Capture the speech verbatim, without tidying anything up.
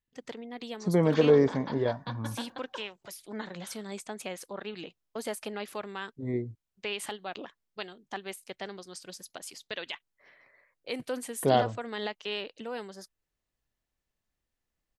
terminaríamos Simplemente le porque dicen y ya. Ujú. sí, porque pues una relación a distancia es horrible. O sea, es que no hay forma Sí, de salvarla. Bueno, tal vez que tenemos nuestros espacios, pero ya. Entonces, la claro. forma en la que lo vemos es